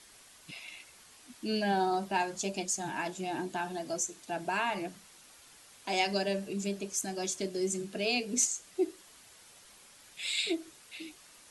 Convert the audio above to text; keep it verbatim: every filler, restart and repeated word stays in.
Não, tava, tinha que adicionar, adiantar os negócios do trabalho. Aí agora eu inventei com esse negócio de ter dois empregos.